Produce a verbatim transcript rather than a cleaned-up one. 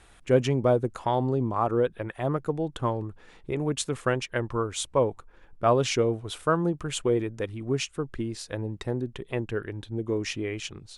Judging by the calmly moderate and amicable tone in which the French emperor spoke, Balashëv was firmly persuaded that he wished for peace and intended to enter into negotiations.